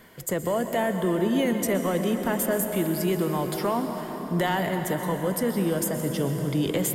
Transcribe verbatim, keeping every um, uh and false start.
ارتباط در دوره انتقالی پس از پیروزی دونالد ترامپ در انتخابات ریاست جمهوری